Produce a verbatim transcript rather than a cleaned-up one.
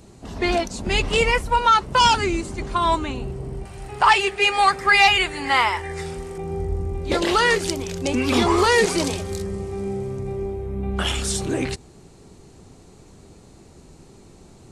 Bitch, Mickey, that's what my father used to call me. Thought you'd be more creative than that. You're losing it, Mickey, you're losing it. Snakes.